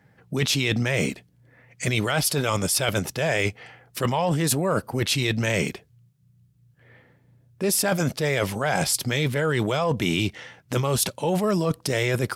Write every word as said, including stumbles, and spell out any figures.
which he had made, and he rested on the seventh day from all his work which he had made. This seventh day of rest may very well be the most overlooked day of the